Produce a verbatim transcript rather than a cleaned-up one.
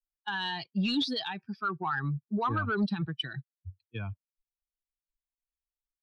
Uh, usually I prefer warm, warmer yeah. room temperature. Yeah.